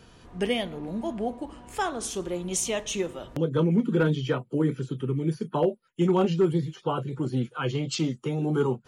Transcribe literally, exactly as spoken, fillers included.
Breno Longobuco fala sobre a iniciativa. Uma gama muito grande de apoio à infraestrutura municipal e no ano de dois mil e vinte e quatro, inclusive, a gente tem um número